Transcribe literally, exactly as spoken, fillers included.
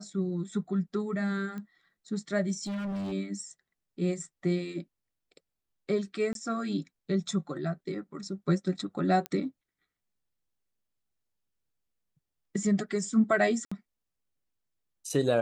su, su cultura, sus tradiciones, este, el queso y el chocolate, por supuesto, el chocolate. Siento que es un paraíso. Sí, la